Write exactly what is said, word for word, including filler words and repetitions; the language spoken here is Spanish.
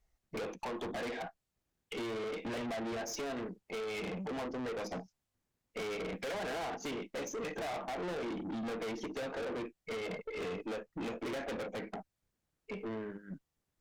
con tu pareja, eh, la invalidación, eh, un montón de cosas. Eh, pero bueno, nada, sí, es, es trabajarlo y, y lo que dijiste, creo que eh, eh, lo, lo explicaste perfecto. Eh,